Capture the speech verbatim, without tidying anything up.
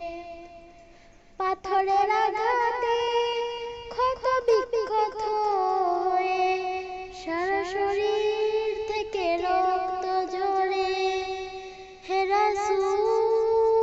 পাথরের আঘাতে ক্ষত বিক্ষত হয়ে সারা শরীর থেকে রক্ত ঝরে হে রাসূল